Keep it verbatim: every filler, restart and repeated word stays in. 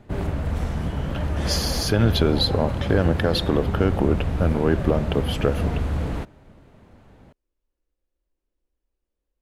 Senators are Claire McCaskill of Kirkwood and Roy Blunt of Strafford.